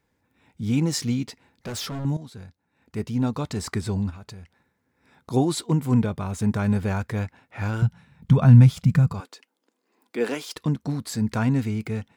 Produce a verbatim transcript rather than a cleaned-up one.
Jenes Lied, das schon Mose, der Diener Gottes, gesungen hatte. Groß und wunderbar sind deine Werke, Herr, du allmächtiger Gott. Gerecht und gut sind deine Wege,